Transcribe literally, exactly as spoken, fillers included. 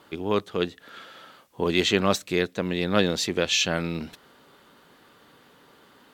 volt, hogy, hogy és én azt kértem, hogy én nagyon szívesen